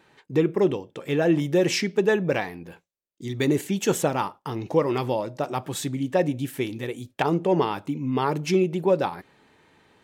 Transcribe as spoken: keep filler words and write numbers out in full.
del prodotto e la leadership del brand. Il beneficio sarà, ancora una volta, la possibilità di difendere i tanto amati margini di guadagno.